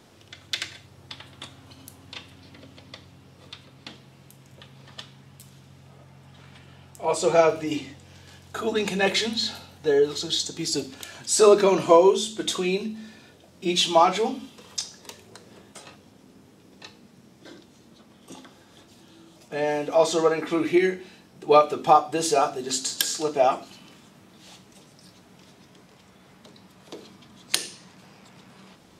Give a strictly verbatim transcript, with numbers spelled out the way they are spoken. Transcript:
Also have the cooling connections. There looks like just a piece of silicone hose between each module. And also running through here, we'll have to pop this out. They just slip out.